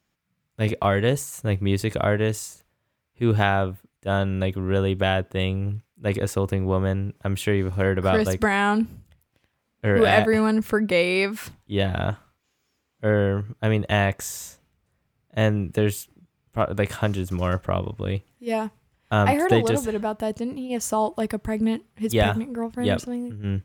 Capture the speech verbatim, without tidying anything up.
like artists, like music artists who have done like really bad thing, like assaulting women. I'm sure you've heard about Chris like Brown, or who at, everyone forgave. Yeah. Or I mean X, and there's pro- like hundreds more probably. Yeah. Um, I heard a little just, bit about that. Didn't he assault like a pregnant, his yeah, pregnant girlfriend yep. or something? Mm-hmm.